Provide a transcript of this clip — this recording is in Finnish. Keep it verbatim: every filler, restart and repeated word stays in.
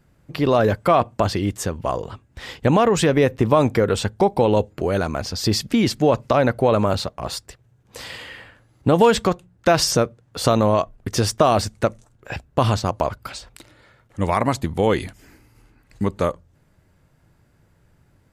vankilaa ja kaappasi itsevallan. Ja Marusia vietti vankeudessa koko loppuelämänsä, siis viisi vuotta aina kuolemaansa asti. No voisiko tässä sanoa itse asiassa taas, että paha saa palkkansa? No varmasti voi, mutta